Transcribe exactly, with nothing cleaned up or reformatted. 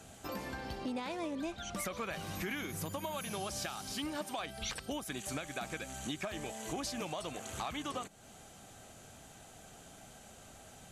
いないわよね。そこでクルー外回りのウォッシャー新発売。ホースにつなぐだけでにかいも格子の窓も網戸だ。